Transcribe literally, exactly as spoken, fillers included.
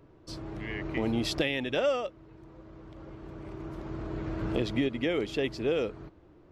When you stand it up, it's good to go. It shakes it up.